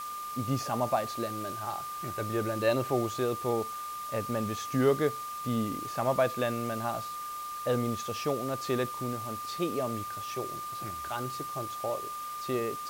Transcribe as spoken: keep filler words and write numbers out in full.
i de samarbejdslande, man har. Mm. Der bliver blandt andet fokuseret på, at man vil styrke de samarbejdslande, man har, administrationer til at kunne håndtere migration, altså mm. grænsekontrol, til,